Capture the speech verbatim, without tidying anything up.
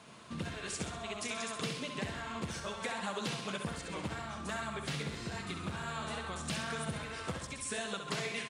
Better to stop, nicotine just put me down. Oh God, how I love when it first come around. Now I'm freaking black and mild, head across town. Cause niggas first get celebrated.